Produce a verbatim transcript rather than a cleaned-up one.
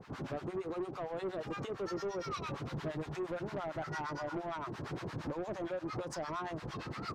và quý vị có nhu cầu ấy về trực tiếp cho chúng tôi để được tư vấn và đặt hàng và mua hàng. Đồ gỗ Thành Vân cơ sở hai